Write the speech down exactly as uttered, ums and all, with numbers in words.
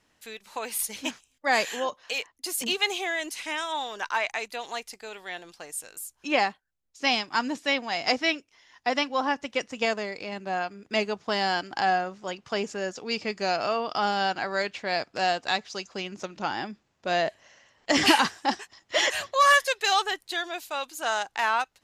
food poisoning. Right. Well, it just even here in town, I, I don't like to go to random places. Yeah, same. I'm the same way. I think I think we'll have to get together and um, make a plan of like places we could go on a road trip that's actually clean sometime. But we'll have to build a Germaphobes uh, app